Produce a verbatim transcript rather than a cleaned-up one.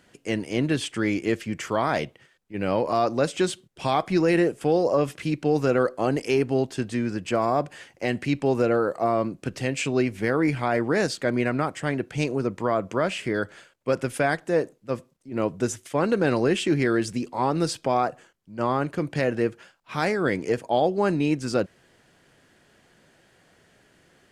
an industry if you tried. You know, uh, let's just populate it full of people that are unable to do the job and people that are um, potentially very high risk. I mean, I'm not trying to paint with a broad brush here, but the fact that the, you know, this fundamental issue here is the on the spot, non-competitive hiring. If all one needs is a